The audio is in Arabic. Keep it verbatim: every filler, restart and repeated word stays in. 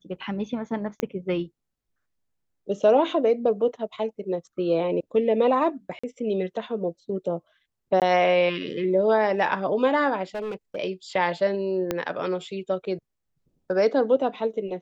بتحمسي مثلا نفسك ازاي؟ بصراحة بقيت بربطها بحالتي النفسية، يعني كل ما ألعب بحس إني مرتاحة ومبسوطة. فاللي هو لا هقوم ألعب عشان ما اكتئبش، عشان أبقى نشيطة كده. فبقيت أربطها بحالتي النفسية.